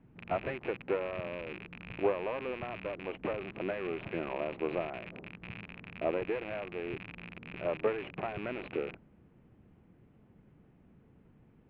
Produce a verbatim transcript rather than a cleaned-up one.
I think that, uh, well, Lord Lou Mountbatten was present for Nehru's funeral, as was I. Uh, they did have the uh, British Prime Minister